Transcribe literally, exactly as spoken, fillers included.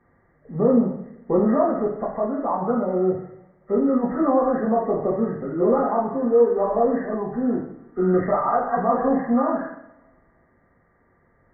من ولذلك التقاليد عندنا ايه؟ ان لوكيل هو رئيس مكتب تفتيش، اللي رايحه بتقول ايه؟ يا رئيس لوكيل اللي فعال ما شفناش